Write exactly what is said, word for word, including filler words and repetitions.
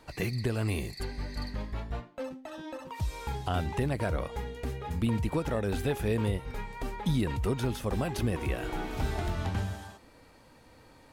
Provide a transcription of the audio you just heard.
Tec de la nit. Antena Caro. vint-i-quatre hores d'F M i en tots els formats mèdia.